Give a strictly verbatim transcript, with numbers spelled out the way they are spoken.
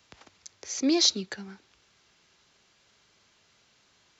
смешникова